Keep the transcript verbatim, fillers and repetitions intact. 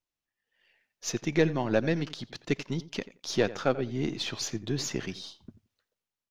C'est également la même équipe technique qui a travaillé sur ces deux séries.